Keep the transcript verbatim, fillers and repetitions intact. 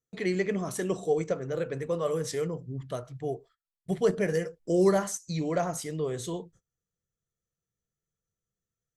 increíble que nos hacen los hobbies también de repente cuando algo en serio nos gusta, tipo, vos podés perder horas y horas haciendo eso.